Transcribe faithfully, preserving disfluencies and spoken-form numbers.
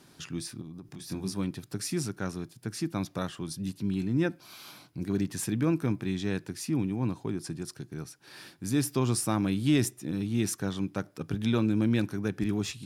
шлюсь, допустим, вы звоните в такси, заказываете такси, там спрашивают, с детьми или нет. Говорите с ребенком, приезжает такси, у него находится детское кресло. Здесь то же самое. Есть, есть, скажем так, определенный момент, когда перевозчики